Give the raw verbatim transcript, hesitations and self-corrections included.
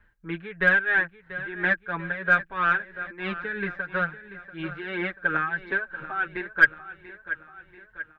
मिगी डर है कि मैं कम्मे दा भार नहीं झल्ली सकग की जे एह् क्लास च हर दिन कट्ट